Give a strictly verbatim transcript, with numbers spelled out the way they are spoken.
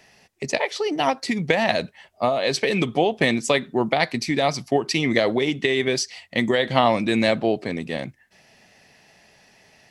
It's actually not too bad. Uh, in the bullpen, it's like we're back in two thousand fourteen. We got Wade Davis and Greg Holland in that bullpen again.